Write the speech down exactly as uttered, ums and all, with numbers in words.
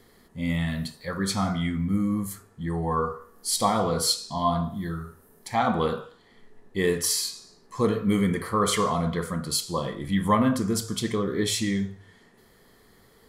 And every time you move your stylus on your tablet, it's put it, moving the cursor on a different display. If you've run into this particular issue,